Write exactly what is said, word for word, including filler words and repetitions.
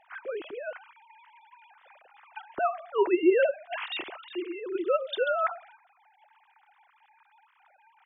Over here, I see, I see, here we go, sir.